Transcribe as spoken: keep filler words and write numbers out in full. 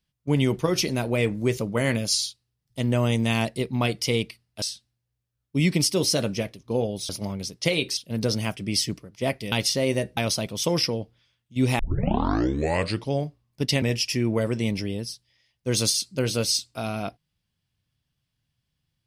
when you approach it in that way with awareness and knowing that it might take us, well, you can still set objective goals as long as it takes, and it doesn't have to be super objective. I say that biopsychosocial, you have logical potential to wherever the injury is. There's a, there's a, uh,